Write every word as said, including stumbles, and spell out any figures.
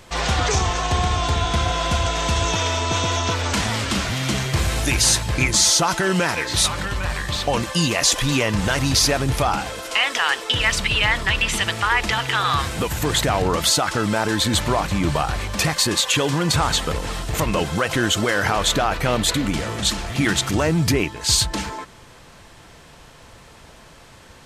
This is Soccer Matters, Soccer Matters on E S P N ninety-seven point five. And on E S P N ninety-seven point five dot com. The first hour of Soccer Matters is brought to you by Texas Children's Hospital. From the Renters Warehouse dot com studios, here's Glenn Davis.